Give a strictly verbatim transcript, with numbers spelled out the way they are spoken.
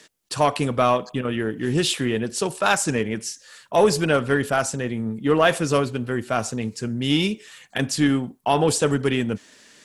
talking about, you know, your, your history. And it's so fascinating. It's always been a very fascinating, your life has always been very fascinating to me and to almost everybody in the